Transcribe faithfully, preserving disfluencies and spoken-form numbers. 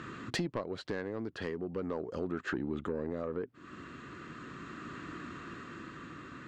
The teapot was standing on the table, but no elder tree was growing out of it.